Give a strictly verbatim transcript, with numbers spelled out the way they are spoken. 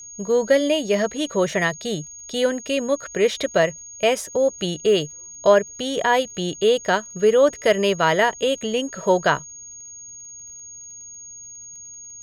Google ने यह भी घोषणा की कि उनके मुखपृष्ठ पर एस ओ पी ए और पी आई पी ए का विरोध करने वाला एक लिंक होगा।